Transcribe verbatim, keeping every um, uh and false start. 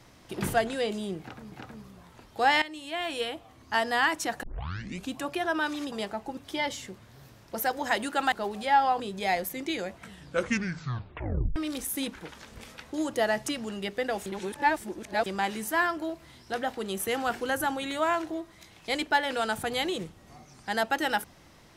mfanyiwe nini. Kwa yani yeye anaacha ikitokea kama mimi miaka kumi kesho, kwa sababu hajui kama kaujao au ijayo, si ndio? Lakini mimi sipo. Huu utaratibu ningependa ufanye mali zangu, labda kwenye sehemu ya kulaza mwili wangu. Yani pale ndo anafanya nini? Anapata na